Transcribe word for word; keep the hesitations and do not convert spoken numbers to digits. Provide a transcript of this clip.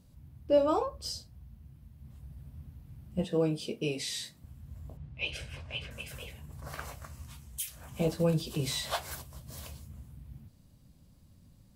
Want het hondje is... Even, even, even, even. Het hondje is